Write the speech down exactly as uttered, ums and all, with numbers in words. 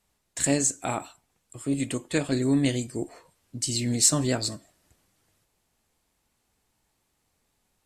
treize A rue du Docteur Léo Mérigot, dix-huit mille cent Vierzon